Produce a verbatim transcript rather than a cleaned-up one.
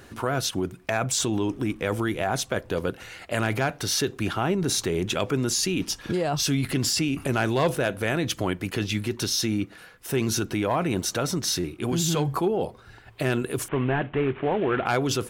impressed with absolutely every aspect of it. And I got to sit behind the stage up in the seats. Yeah. So you can see, and I love that vantage point because you get to see things that the audience doesn't see. It was mm-hmm. so cool. And from that day forward, I was a